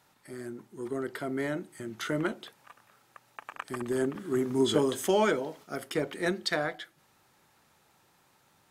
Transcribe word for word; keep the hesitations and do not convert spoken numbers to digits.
and we're going to come in and trim it and then remove it. So the foil I've kept intact